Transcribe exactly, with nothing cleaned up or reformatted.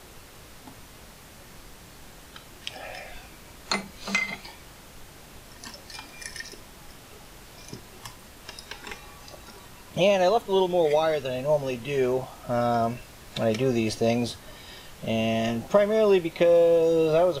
And I left a little more wire than I normally do um, when I do these things, and primarily because I was